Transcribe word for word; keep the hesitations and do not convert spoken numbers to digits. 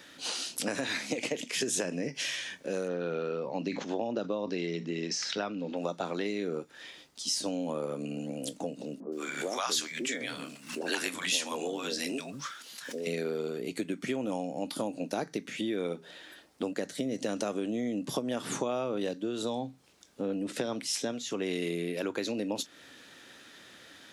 il y a quelques années, euh, en découvrant d'abord des, des slams dont on va parler, euh, qui sont euh, qu'on, qu'on peut voir, voir sur YouTube, euh, La Révolution amoureuse et nous, et, euh, et que depuis on est en, entré en contact. Et puis euh, donc Catherine était intervenue une première fois euh, il y a deux ans euh, nous faire un petit slam sur les à l'occasion des menstruations.